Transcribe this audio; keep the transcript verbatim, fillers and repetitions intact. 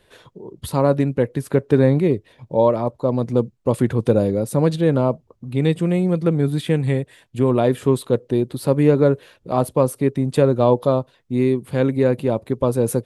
सारा दिन प्रैक्टिस करते रहेंगे और आपका मतलब प्रॉफिट होते रहेगा, समझ रहे हैं ना आप। गिने चुने ही मतलब म्यूजिशियन है जो लाइव शोज करते हैं, तो सभी अगर आसपास के तीन चार गांव का ये फैल गया कि आपके पास ऐसा